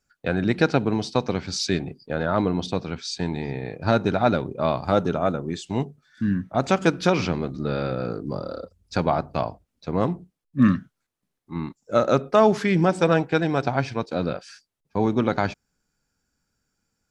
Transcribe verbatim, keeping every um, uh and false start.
يعني اللي كتب المستطرف الصيني، يعني عامل المستطرف الصيني هادي العلوي، اه هادي العلوي اسمه. م. اعتقد ترجم تبع الطاو. تمام. م. م. الطاو فيه مثلا كلمة عشرة ألاف، فهو يقول لك عشرة